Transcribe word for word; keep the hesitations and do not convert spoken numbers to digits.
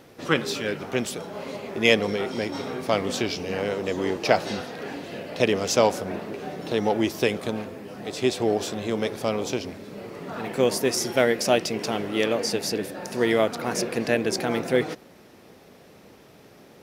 Prince, yeah, the Prince, in the end, will make, make the final decision. You know, whenever we were chatting, Teddy and myself, and tell him what we think, and it's his horse, and he'll make the final decision. And of course, this is a very exciting time of year. Lots of sort of three-year-old classic contenders coming through.